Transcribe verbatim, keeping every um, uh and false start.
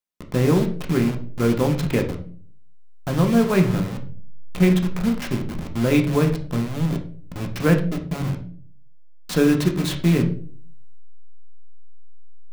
They all three rode on together, and on their way home came to a country laid waste by war and a dreadful famine, so that it was feared